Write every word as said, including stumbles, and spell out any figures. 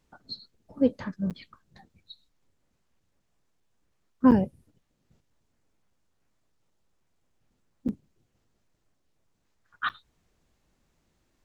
すごい楽しかったです。はい。